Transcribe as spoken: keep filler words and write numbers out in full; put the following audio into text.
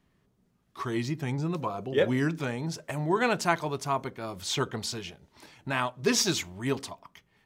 crazy things in the Bible, yep. weird things, and we're going to tackle the topic of circumcision. Now, this is real talk.